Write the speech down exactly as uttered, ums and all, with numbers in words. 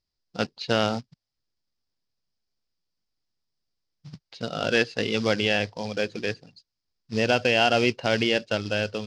अच्छा। अच्छा, अरे सही है, बढ़िया है, कॉन्ग्रेचुलेशन। मेरा तो यार अभी थर्ड ईयर चल रहा है, तो